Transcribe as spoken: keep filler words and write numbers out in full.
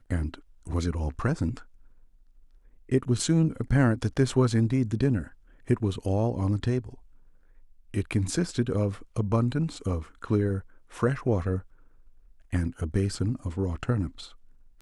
And was it all present? It was soon apparent that this was indeed the dinner. It was all on the table. It consisted of abundance of clear, fresh water and a basin of raw turnips.